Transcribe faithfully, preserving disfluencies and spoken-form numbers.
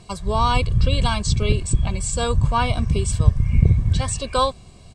has wide, tree-lined streets and is so quiet and peaceful. Chester Golf